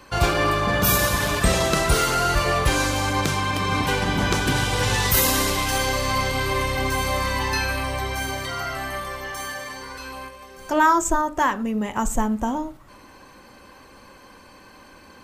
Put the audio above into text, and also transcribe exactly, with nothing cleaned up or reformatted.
Kalau sao tại mình mày ở Sam tao